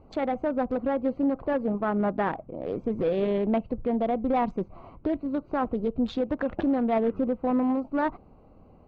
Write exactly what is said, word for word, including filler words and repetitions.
Çərəsi Azadlıq Radiosu nöqtə az ünvanına da e, siz e, məktub göndərə bilərsiniz. dörd yüz otuz altı yetmiş yeddi qırx iki nömrəli telefonumuzla